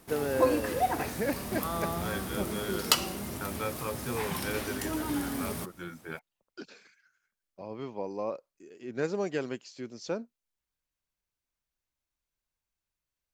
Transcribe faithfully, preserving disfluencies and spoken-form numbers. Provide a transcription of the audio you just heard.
Evet. Koyun kamera var. Aynen öyle. Senden tavsiye alalım. Nereleri getiririz, ne yapabiliriz diye. Abi valla e, ne zaman gelmek istiyordun sen?